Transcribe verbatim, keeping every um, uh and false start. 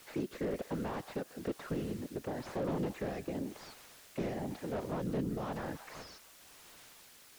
featured a matchup between the Barcelona Dragons and the London Monarchs.